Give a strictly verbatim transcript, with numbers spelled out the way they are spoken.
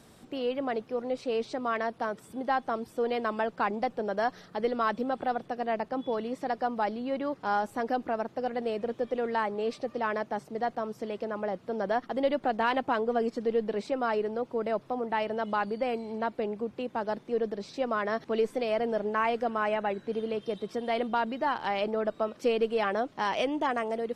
ഏഴ് മണിക്കൂറിന് ശേഷമാണ് തസ്മിത തംസൂനെ നമ്മൾ കണ്ടെത്തുന്നത്. അതിൽ മാധ്യമപ്രവർത്തകരടക്കം പോലീസടക്കം വലിയൊരു സംഘം പ്രവർത്തകരുടെ നേതൃത്വത്തിലുള്ള അന്വേഷണത്തിലാണ് തസ്മിത തംസിലേക്ക് നമ്മൾ എത്തുന്നത്. അതിനൊരു പ്രധാന പങ്ക് വഹിച്ചതൊരു ദൃശ്യമായിരുന്നു. കൂടെ ഒപ്പമുണ്ടായിരുന്ന ബബിത എന്ന പെൺകുട്ടി പകർത്തിയൊരു ദൃശ്യമാണ് പോലീസിന് ഏറെ നിർണായകമായ വഴിത്തിരിവിലേക്ക് എത്തിച്ചത്. എന്തായാലും ബബിത എന്നോടൊപ്പം ചേരുകയാണ്. എന്താണ് അങ്ങനെ ഒരു